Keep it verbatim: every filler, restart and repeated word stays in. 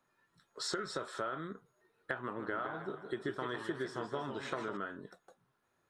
Seule sa femme, Ermengarde, était en effet descendante de Charlemagne.